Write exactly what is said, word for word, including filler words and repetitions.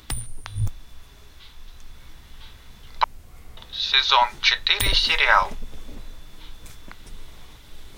Сезон четыре сериал.